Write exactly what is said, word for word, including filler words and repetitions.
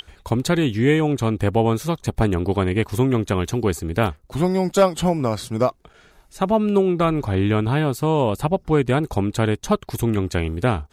검찰이 유해용 전 대법원 수석재판연구관에게 구속영장을 청구했습니다. 구속영장 처음 나왔습니다. 사법농단 관련하여서 사법부에 대한 검찰의 첫 구속영장입니다.